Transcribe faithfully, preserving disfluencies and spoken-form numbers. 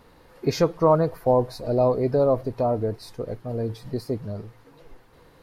Isochronic forks allow either of the targets to acknowledge the signal.